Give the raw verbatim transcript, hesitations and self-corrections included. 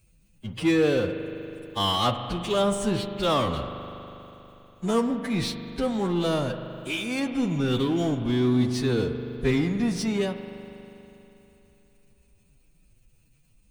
എനിക്ക് art class ഇഷ്ടമാണ്. നമുക്ക് ഇഷ്ടമുള്ള ഏത് നിറവും ഉപയോഗിച്ച് പെയിന്റ് ചെയ്യാം.